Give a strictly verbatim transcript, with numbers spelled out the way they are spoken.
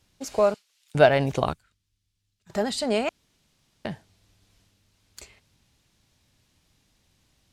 Skôr. Verejný tlak. A ten ešte nie je?